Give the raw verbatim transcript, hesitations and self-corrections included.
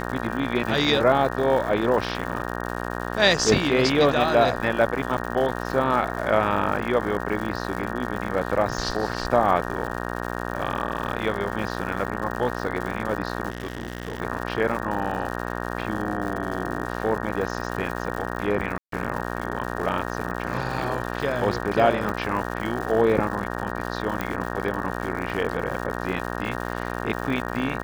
quindi lui viene Ai... curato a Hiroshima. Eh sì, perché io nella, nella prima bozza uh, io avevo previsto che lui veniva trasportato, uh, io avevo messo nella prima bozza che veniva distrutto tutto, che non c'erano più forme di assistenza, pompieri non c'erano più, ambulanze non c'erano ah, più, okay, ospedali okay. non c'erano più, o erano in condizioni che non potevano più ricevere pazienti, e quindi